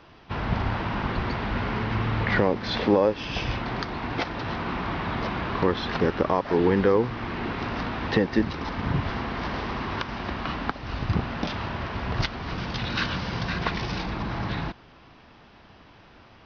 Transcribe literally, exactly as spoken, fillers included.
Trunks flush. Of course, you got the upper window tinted.